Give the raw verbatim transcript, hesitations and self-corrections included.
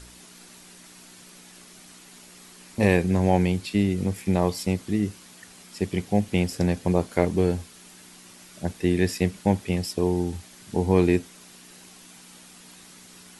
É, normalmente no final sempre, sempre compensa, né? Quando acaba a trilha, sempre compensa o, o rolê.